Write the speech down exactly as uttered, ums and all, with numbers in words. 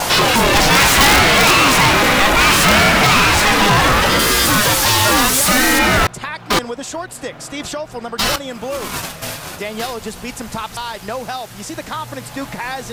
Tackman with a short stick. Steve Schoeffel, number twenty in blue. Daniello just beats him top side, no help. You see the confidence Duke has.